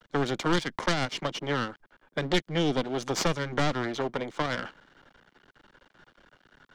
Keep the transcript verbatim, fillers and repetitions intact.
There was a terrific crash much nearer, and Dick knew that it was the Southern batteries opening fire.